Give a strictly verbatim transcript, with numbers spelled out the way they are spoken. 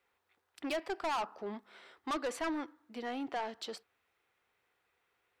Iată că acum mă găseam dinaintea acestui